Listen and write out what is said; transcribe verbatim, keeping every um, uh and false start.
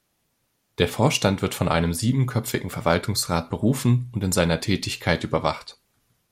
Der Vorstand wird von einem siebenköpfigen Verwaltungsrat berufen und in seiner Tätigkeit überwacht.